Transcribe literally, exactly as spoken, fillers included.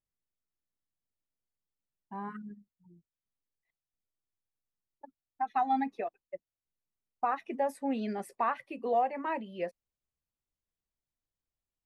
Ah, tá falando aqui, ó. Parque das Ruínas, Parque Glória Maria.